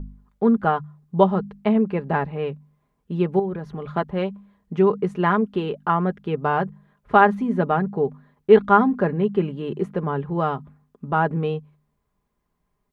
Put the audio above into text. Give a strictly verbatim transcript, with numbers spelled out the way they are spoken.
उनका बहुत अहम किरदार है। ये वो रस्मुल ख़त है जो इस्लाम के आमद के बाद फ़ारसी ज़बान को इरक़ाम करने के लिए इस्तेमाल हुआ। बाद में